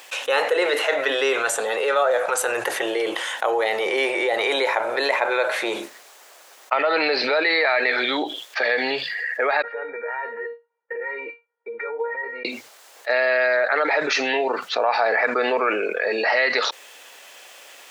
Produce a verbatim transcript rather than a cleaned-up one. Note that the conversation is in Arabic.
يعني انت ليه بتحب الليل مثلا؟ يعني ايه رأيك مثلا انت في الليل؟ او يعني ايه يعني ايه اللي حب اللي حببك فيه؟ انا بالنسبه لي يعني هدوء، فاهمني؟ الواحد فاهم بيبقى قاعد رايق، الجو هادي. آه انا ما بحبش النور بصراحه، يعني بحب النور الهادي